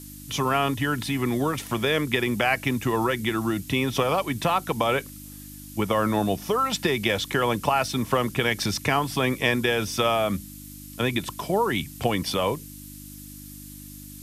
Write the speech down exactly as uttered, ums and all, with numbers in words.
around here, it's even worse for them getting back into a regular routine. So I thought we'd talk about it with our normal Thursday guest, Carolyn Klassen from Connexus Counseling. And as um, I think it's Corey points out,